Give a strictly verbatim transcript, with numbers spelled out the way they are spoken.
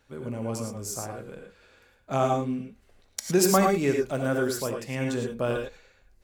when I wasn't on the side of it. Um, this might be a, another slight tangent, but